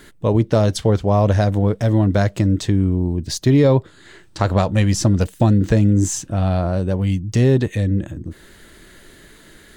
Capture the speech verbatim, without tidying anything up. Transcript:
but we thought it's worthwhile to have everyone back into the studio, talk about maybe some of the fun things uh, that we did, and